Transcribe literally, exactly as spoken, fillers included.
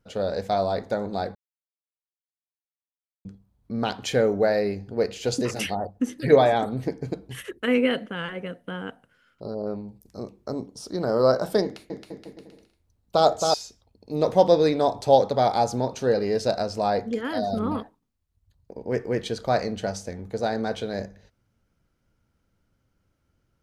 If I like don't like macho way, which just isn't like who I am. I get that. I get that. Um, and, and you know, like I think that's not probably not talked about as much, really, is it? As like, Yeah, it's um, not. which, which is quite interesting because I imagine it